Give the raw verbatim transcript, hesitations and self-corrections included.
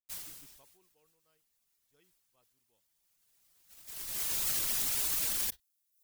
কিন্তু সকল বর্ণনায় জয়ীফ বা দুর্বল।